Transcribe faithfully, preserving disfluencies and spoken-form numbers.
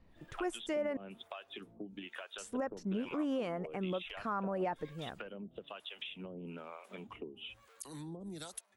twisted and slipped neatly in and looked calmly up at him.